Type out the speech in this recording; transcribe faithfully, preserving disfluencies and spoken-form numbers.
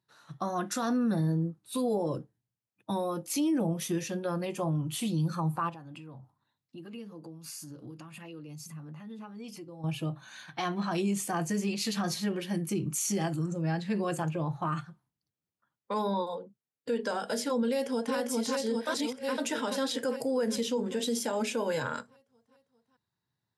呃，专门做呃金融学生的那种去银行发展的这种一个猎头公司，我当时还有联系他们，但是他们一直跟我说，哎呀不好意思啊，最近市场其实不是很景气啊，怎么怎么样，就会跟我讲这种话。哦，对的，而且我们猎头它其实当时看上去好像是个顾问，其实我们就是销售呀。